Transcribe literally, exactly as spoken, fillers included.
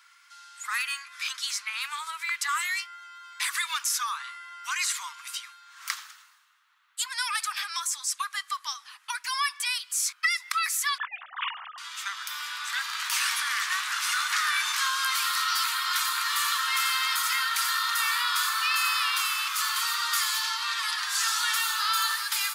Writing Pinky's name all over your diary? Everyone saw it. What is wrong with you? Even though I don't have muscles, or play football, or go on dates, and worse up. Trevor, Trevor, Trevor, Trevor.